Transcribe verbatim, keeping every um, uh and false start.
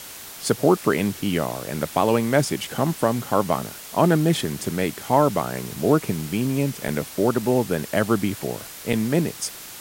Support for N P R and the following message come from Carvana, on a mission to make car buying more convenient and affordable than ever before. In minutes,